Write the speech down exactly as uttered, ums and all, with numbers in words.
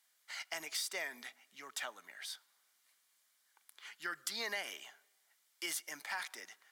and extend your telomeres. Your D N A is impacted